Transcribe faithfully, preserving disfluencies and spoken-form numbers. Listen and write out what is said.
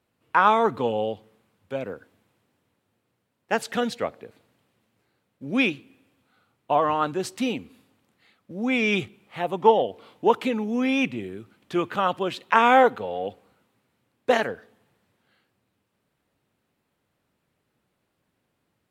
our goal better. That's constructive. We are on this team. We have a goal. What can we do to accomplish our goal better?